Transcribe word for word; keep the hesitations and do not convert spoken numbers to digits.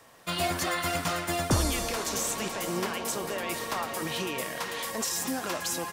When you go to sleep at night so very far from here and snuggle up so